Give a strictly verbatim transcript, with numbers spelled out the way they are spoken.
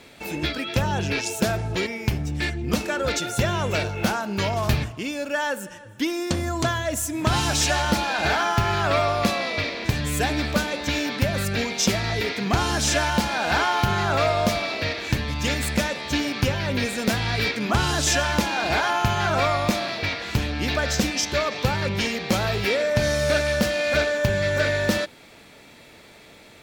Не прикажешь забыть. Ну, короче, взяло оно и разбилась Маша. А-о, Саня по тебе скучает, Маша. А-о, где искать тебя не знает, Маша. А-о, и почти что погибает.